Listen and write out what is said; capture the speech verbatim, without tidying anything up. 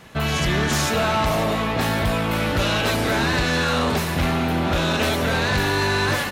Too slow.